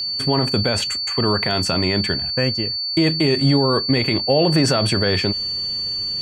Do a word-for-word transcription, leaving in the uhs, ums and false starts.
One of the best Twitter accounts on the internet. Thank you. It, it, you're making all of these observations.